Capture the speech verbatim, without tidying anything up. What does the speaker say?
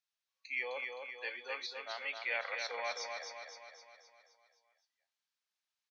Kyoto debido al tsunami que arrasó Asia.